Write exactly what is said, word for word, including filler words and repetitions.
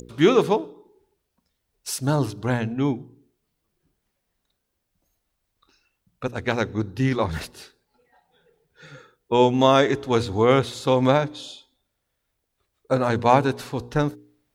Beautiful. Smells brand new. But I got a good deal on it. Oh my, it was worth so much. And I bought it for ten